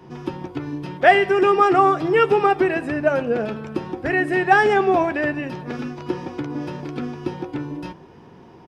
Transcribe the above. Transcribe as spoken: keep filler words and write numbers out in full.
Beidulu mano nyuguma presidente presidente modede